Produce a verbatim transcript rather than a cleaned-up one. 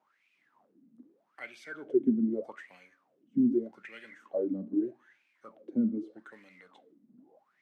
I decided to give it another try, using the Dragonfly library that Tevis recommended.